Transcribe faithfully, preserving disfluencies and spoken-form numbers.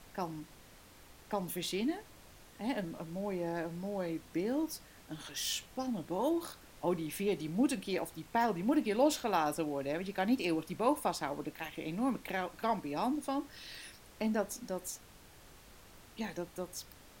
kan, kan verzinnen. Hè, een, een, mooie, een mooi beeld, een gespannen boog. Oh, die veer die moet een keer, of die pijl die moet een keer losgelaten worden. Hè, want je kan niet eeuwig die boog vasthouden. Dan krijg je een enorme kramp in je handen van. En dat, dat, ja, dat, dat